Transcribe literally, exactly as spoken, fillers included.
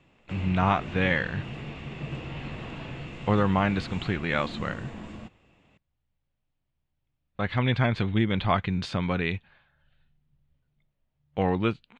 not there. Or their mind is completely elsewhere. Like, how many times have we been talking to somebody or li